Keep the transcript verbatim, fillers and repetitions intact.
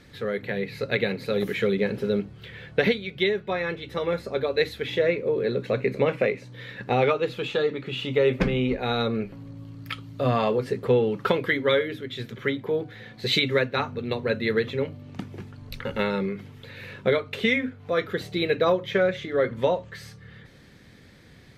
are okay. So again, slowly but surely getting to them. The Hate You Give by Angie Thomas. I got this for Shay. Oh, it looks like it's my face. Uh, I got this for Shay because she gave me, um, uh, what's it called? Concrete Rose, which is the prequel. So she'd read that, but not read the original. Um, I got Q by Christina Dolce. She wrote Vox.